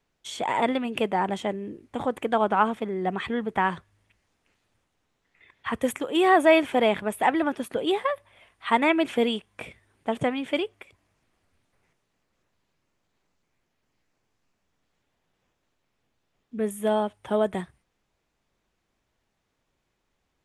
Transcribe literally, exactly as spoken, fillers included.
مش اقل من كده علشان تاخد كده وضعها في المحلول بتاعها. هتسلقيها زي الفراخ، بس قبل ما تسلقيها هنعمل فريك. تعرفي تعملي فريك؟ بالظبط، هو ده.